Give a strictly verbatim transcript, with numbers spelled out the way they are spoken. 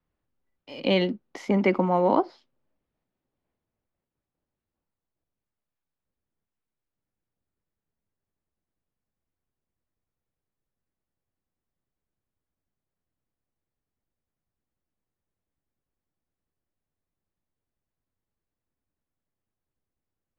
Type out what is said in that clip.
¿Él siente como vos?